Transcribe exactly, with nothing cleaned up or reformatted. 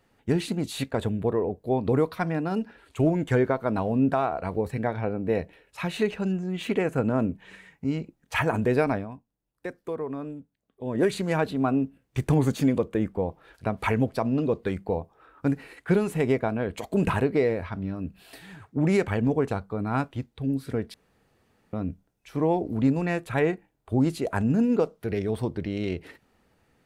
열심히 지식과 정보를 얻고 노력하면은 좋은 결과가 나온다라고 생각하는데 사실 현실에서는 이 잘 안 되잖아요. 때때로는 어, 열심히 하지만 뒤통수 치는 것도 있고 그다음 발목 잡는 것도 있고 근데 그런 세계관을 조금 다르게 하면 우리의 발목을 잡거나 뒤통수를 치는 주로 우리 눈에 잘 보이지 않는 것들의 요소들이